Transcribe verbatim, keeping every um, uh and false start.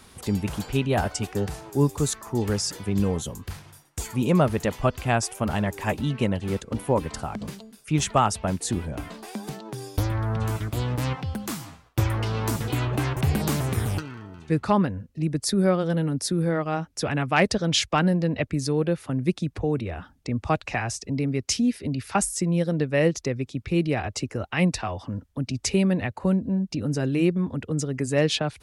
auf dem Wikipedia-Artikel Ulcus crurus venosum. Wie immer wird der Podcast von einer K I generiert und vorgetragen. Viel Spaß beim Zuhören. Willkommen, liebe Zuhörerinnen und Zuhörer, zu einer weiteren spannenden Episode von Wikipedia, dem Podcast, in dem wir tief in die faszinierende Welt der Wikipedia-Artikel eintauchen und die Themen erkunden, die unser Leben und unsere Gesellschaft